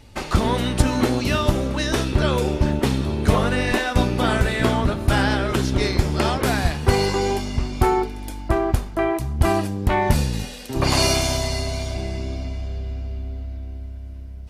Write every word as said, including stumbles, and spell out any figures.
Come to your window, gonna have a party on a fire escape. All right.